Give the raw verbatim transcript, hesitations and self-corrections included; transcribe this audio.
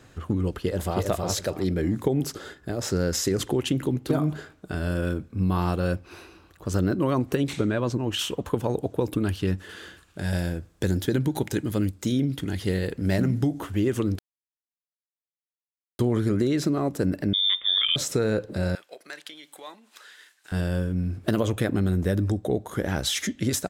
hoe op je ervaart dat als Kathleen bij u komt, hè, als ze salescoaching komt doen. Ja. Uh, maar uh, ik was daar net nog aan het denken, bij mij was het nog eens opgevallen, ook wel toen dat je uh, bij een tweede boek op het ritme van je team, toen dat je mijn boek weer voor een doorgelezen had en, en de eerste uh, opmerkingen kwam. Um, en dat was ook met mijn derde boek ook, ja, je staat